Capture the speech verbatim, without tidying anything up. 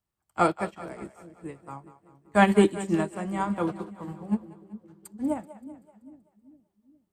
I will catch you guys later. Currently eating lasagna that we took from home. Yeah.